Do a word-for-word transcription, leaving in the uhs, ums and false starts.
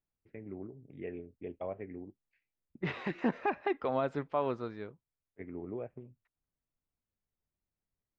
dice glulu y el, y el pavo hace glulu. ¿Cómo hace el pavo, socio? El glulu así.